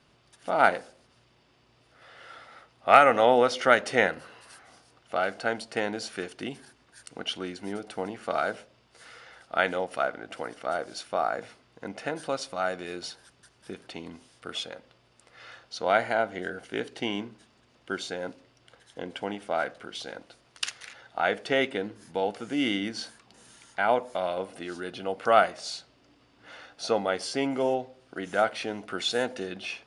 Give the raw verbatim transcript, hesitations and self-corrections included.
five. I don't know, let's try ten. five times ten is fifty, which leaves me with twenty-five. I know five into twenty-five is five, and ten plus five is fifteen percent. So I have here fifteen percent and twenty-five percent. I've taken both of these out of the original price. So my single reduction percentage